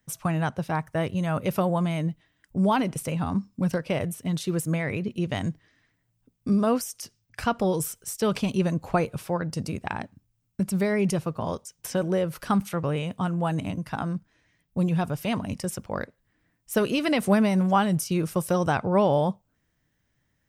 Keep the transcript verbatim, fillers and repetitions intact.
pointed out the fact that, you know, if a woman wanted to stay home with her kids and she was married even, most couples still can't even quite afford to do that. It's very difficult to live comfortably on one income when you have a family to support. So even if women wanted to fulfill that role,